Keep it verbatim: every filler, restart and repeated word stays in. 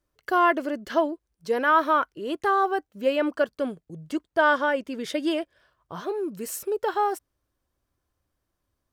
कार्ड्वृद्धौ जनाः एतावत् व्ययं कर्तुम् उद्युक्ताः इति विषये अहं विस्मितः अस्मि।